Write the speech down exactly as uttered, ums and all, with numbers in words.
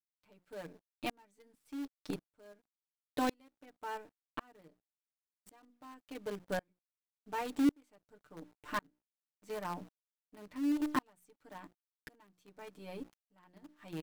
फिथाइफोर, emergency किटफोर, toilet paper आरो Zampa केबोलफोर बायदि बेसादफोरखौ फान जेराव नोंथांनि आलासिफोरा गोनांथि बायदियै लानो हायो।